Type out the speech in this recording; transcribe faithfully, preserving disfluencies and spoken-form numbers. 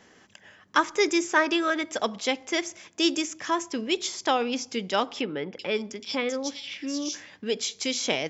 After deciding on its objectives, they discussed which stories to document and the channels through which to share